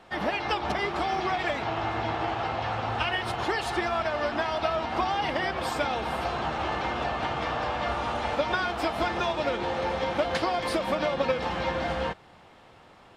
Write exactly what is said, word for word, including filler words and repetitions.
They've hit the peak already, and it's Cristiano Ronaldo by himself. The man's a phenomenon. The club's a phenomenon.